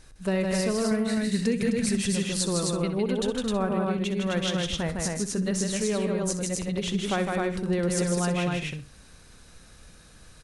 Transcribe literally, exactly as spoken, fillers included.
They accelerate the decomposition of the soil in order to provide a new generation of plants with the necessary elements in a condition favourable to their assimilation.